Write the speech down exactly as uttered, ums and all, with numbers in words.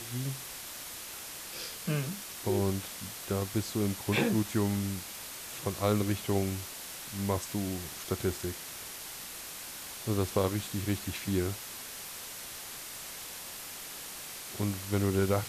Mhm. Und da bist du im Grundstudium von allen Richtungen, machst du Statistik. Also das war richtig, richtig viel. Und wenn du dir